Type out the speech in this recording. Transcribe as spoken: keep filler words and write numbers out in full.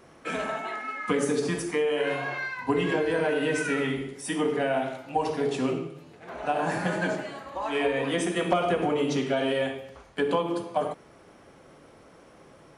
Păi să știți că bunica Vera este, sigur că Moș Crăciun, dar este din partea bunicii, care pe tot parcursul